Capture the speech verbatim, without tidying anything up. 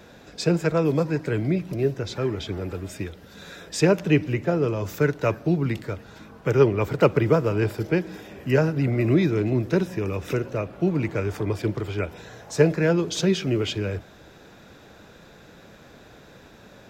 Se han cerrado más de tres mil quinientas aulas en Andalucía. Se ha triplicado la oferta pública, perdón, la oferta privada de F P y ha disminuido en un tercio la oferta pública de formación profesional. Se han creado seis universidades.